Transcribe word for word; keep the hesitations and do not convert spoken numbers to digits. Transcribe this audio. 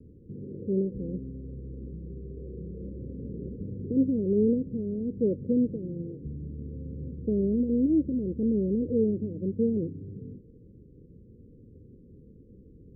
นี่นะคะปัญหานี้นะคะเกิดขึ้นจากแสงมันไม่สม่ำเสมอนั่นเองค่ะเพื่อนๆ